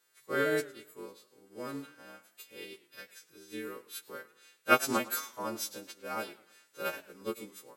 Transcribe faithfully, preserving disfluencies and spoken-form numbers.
squared equals one half k x zero squared. That's my constant value that I have been looking for.